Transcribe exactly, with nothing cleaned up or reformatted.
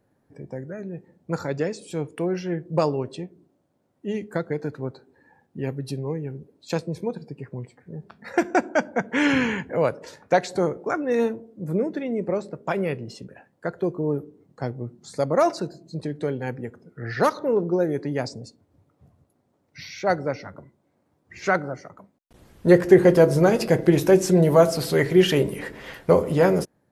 и так далее, находясь все в той же болоте. И как этот вот «Я водяной». Я... Сейчас не смотрят таких мультиков, нет? Вот. Так что главное внутренне просто понять для себя. Как только вы как бы собрался этот интеллектуальный объект, жахнула в голове эта ясность, шаг за шагом, шаг за шагом. Некоторые хотят знать, как перестать сомневаться в своих решениях. Но я